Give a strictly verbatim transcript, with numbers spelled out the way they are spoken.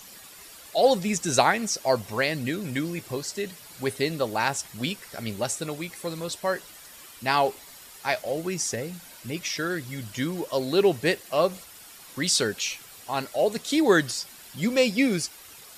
All of these designs are brand new, newly posted within the last week. I mean, less than a week for the most part. Now, I always say, make sure you do a little bit of research on all the keywords you may use